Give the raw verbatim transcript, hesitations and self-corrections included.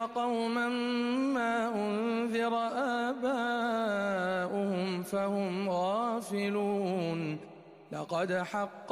قوما ما أنذر آباؤهم فهم غافلون لقد حق